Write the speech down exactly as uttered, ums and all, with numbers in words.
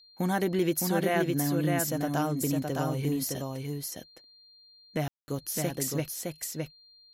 Hon hade blivit hon så hade rädd blivit när hon insett att Albin inte var i huset. Var i huset. Det hade gått, det sex, hade gått veck- sex veckor